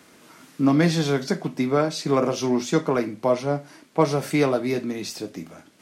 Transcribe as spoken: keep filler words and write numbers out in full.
Només és executiva si la resolució que la imposa posa fi a la via administrativa.